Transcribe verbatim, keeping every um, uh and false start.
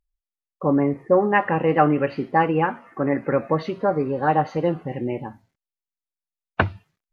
Comenzó una carrera universitaria con el propósito de llegar a ser enfermera.